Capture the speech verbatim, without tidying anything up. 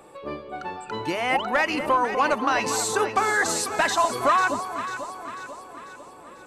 Get ready for one of my super special frog...